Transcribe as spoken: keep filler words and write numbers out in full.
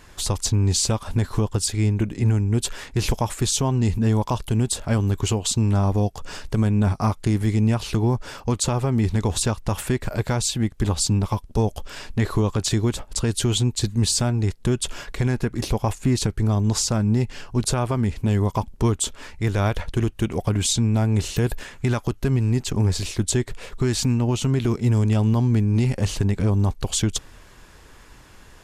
сартинниссаақ наггуэқатигииннут инуннут иллоқарфиссуарни наюақартунут ajornakusoorsinnaavoq tamanna aaqqiiviginiarlugu utaavami nagorsiartarfik akaassivik pilersinnaqarpooq naggueqatigut tre tusind missaaниittut kanadap illoqarfiisa pingaarnersaanni utaavami nayuaqarpuut ilaat tuluttut oqalussinnaangillat ilaquttaminnit ungasillutik kuisinnerusumilu inuuniarnerminni allanik ajornartorsiut